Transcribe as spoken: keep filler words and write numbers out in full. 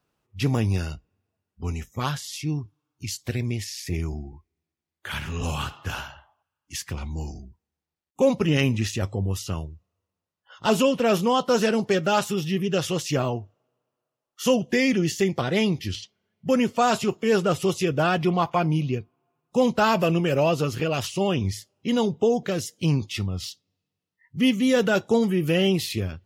De manhã, Bonifácio estremeceu. Carlota! Exclamou. Compreende-se a comoção. As outras notas eram pedaços de vida social. Solteiro e sem parentes, Bonifácio fez da sociedade uma família. Contava numerosas relações e não poucas íntimas. Vivia da convivência,